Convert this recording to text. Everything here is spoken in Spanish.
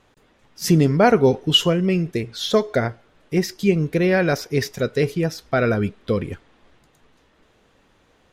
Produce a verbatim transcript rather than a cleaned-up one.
Sin embargo, usualmente Sokka es quien crea las estrategias para la victoria.